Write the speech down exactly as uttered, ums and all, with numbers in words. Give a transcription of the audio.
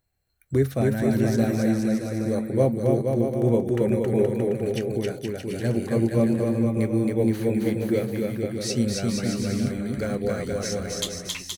bwefaanaanyiriza amazzi lwakuba buba butonotono ekikula era bukabuka ne bufumiddwa okusinga amaanyi ga bwayisa.